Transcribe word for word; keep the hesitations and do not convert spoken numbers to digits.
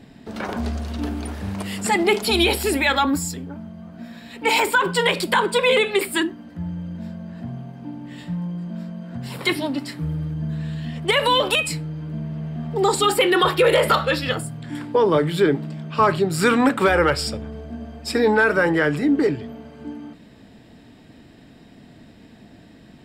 Sen ne tiniyetsiz bir adammışsın ya. Ne hesapçı ne kitapçı bir herifmişsin. Defol git. Defol git. Bundan sonra seninle mahkemede hesaplaşacağız. Vallahi güzelim, hakim zırnık vermez sana. Senin nereden geldiğin belli.